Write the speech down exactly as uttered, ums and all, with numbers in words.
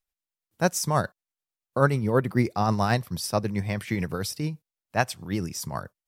That's smart. Earning your degree online from Southern New Hampshire University? That's really smart.